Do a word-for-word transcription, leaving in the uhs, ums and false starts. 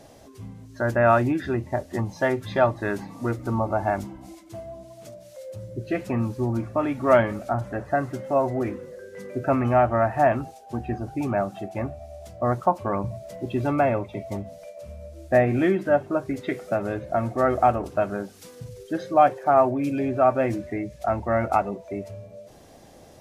so they are usually kept in safe shelters with the mother hen. The chickens will be fully grown after ten to twelve weeks, becoming either a hen, which is a female chicken, or a cockerel, which is a male chicken. They lose their fluffy chick feathers and grow adult feathers, just like how we lose our baby teeth and grow adult teeth.